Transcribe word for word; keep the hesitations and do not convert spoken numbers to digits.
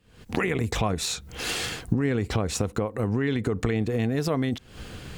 really close, really close. They've got a really good blend. And as I mentioned,